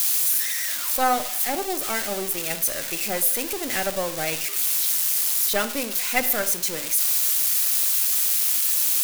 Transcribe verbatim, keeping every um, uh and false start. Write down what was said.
Well, edibles aren't always the answer, because think of an edible like jumping headfirst into an